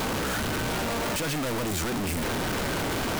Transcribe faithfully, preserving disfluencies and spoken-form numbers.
Judging by what he's written here,